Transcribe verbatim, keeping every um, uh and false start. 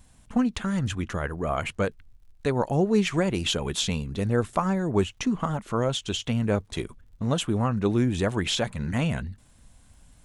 Twenty times we tried to rush, but they were always ready, so it seemed, and their fire was too hot for us to stand up to, unless we wanted to lose every second man.